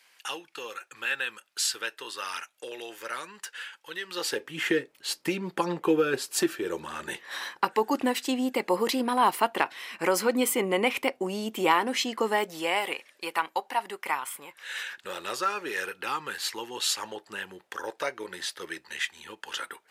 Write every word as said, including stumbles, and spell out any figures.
Autor jménem Svetozár Olovrant o něm zase píše steampunkové sci-fi romány. A pokud navštívíte Pohoří Malá Fatra, rozhodně si nenechte ujít Jánošíkové Diéry. Je tam opravdu krásně. No a na závěr dáme slovo samotnému protagonistovi dnešního pořadu.